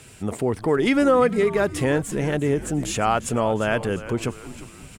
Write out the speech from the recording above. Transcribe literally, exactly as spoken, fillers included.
in the fourth quarter. Even though it, it got tense, they had to hit some shots and all that to push a